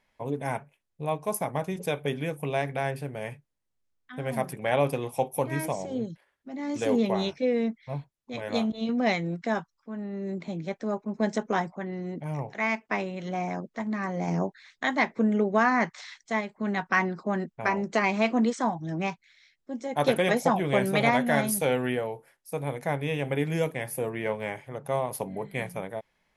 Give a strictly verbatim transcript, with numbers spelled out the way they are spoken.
เขาอึดอัดเราก็สามารถที่จะไปเลือกคนแรกได้ใช่ไหมใช่ไหมอ้าวครับถึงแม้เราจะคบคนไม่ได้สิที่สองไม่ได้สิอย่างเร็วกว่านี้คือเนาะอย่าทำไมล่ะงอย่างนี้เหมือนกับคุณเห็นแก่ตัวคุณควรจะปล่อยคนอ้าวแรกไปแล้วตั้งนานแล้วตั้งแต่คุณรู้ว่าใจคุณอ่ะปันคนอ้าวปันใจให้คนที่สองแล้วไงคุณจะเก็บอ่ะแต่ก็ยังไว้สองคคบอยู่ไงสนไม่ได้ไงถานการณ์เซอร์เรียลสถานการณ์นี้ยังไม่ได้เลือกไงเซอร์เรียลไงแล้วก็สมุมติไงสถานการณ์